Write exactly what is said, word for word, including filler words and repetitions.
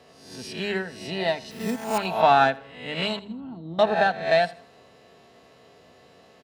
the Skeeter Z X two twenty-five. And man, you know what I love about the Bass